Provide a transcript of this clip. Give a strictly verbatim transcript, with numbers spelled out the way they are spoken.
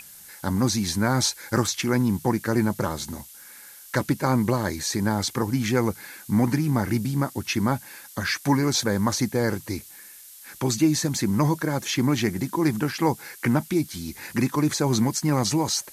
A mnozí z nás rozčilením polikali na prázdno. Kapitán Bligh si nás prohlížel modrýma rybíma očima a špulil své masité rty. Později jsem si mnohokrát všiml, že kdykoliv došlo k napětí, kdykoliv se ho zmocnila zlost,